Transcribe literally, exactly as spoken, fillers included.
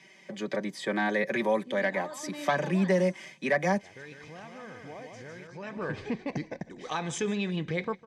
tradizionale rivolto ai ragazzi. Fa ridere i ragazzi. I'm assuming you mean paper